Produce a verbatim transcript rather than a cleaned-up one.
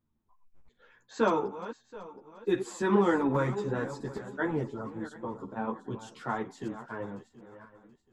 So it's similar in a way to that schizophrenia drug we spoke about, which tried to kind of